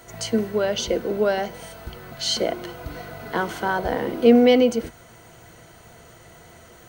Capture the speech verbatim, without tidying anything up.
to worship, worth-ship our Father in many different